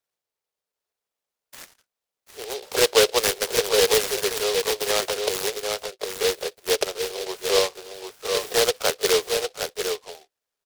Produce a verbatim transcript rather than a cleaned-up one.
Se puede poner, se puede poner, de hecho, combina bastante bien, combina bastante bien, aquí ya también un gusto, un gusto, sea local, pero, sea local, pero con